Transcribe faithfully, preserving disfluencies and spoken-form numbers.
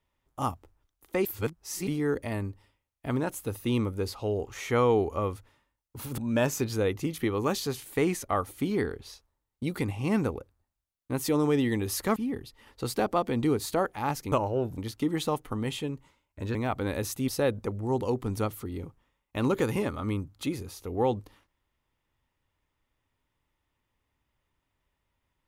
up. Faith, fear, and I mean, that's the theme of this whole show of the message that I teach people. Let's just face our fears. You can handle it. And that's the only way that you're going to discover fears. So step up and do it. Start asking the whole, just give yourself permission and just up. And as Steve said, the world opens up for you. And look at him. I mean, Jesus, the world